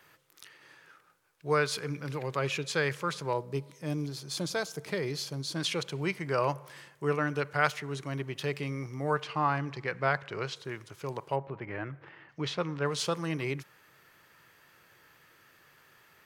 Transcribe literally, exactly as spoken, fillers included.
was, what I should say, first of all, and since that's the case, and since just a week ago, we learned that Pastor was going to be taking more time to get back to us, to, to fill the pulpit again, we suddenly, there was suddenly a need.